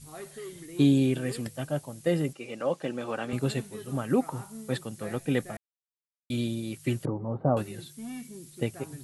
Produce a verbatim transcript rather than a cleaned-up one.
Y resulta que acontece que no, que el mejor amigo se puso maluco, pues con todo lo que le pasó y filtró unos audios de que